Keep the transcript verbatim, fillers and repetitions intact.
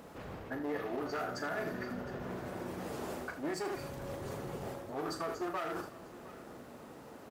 And yet always out of tank. Music. All the smokes to the road.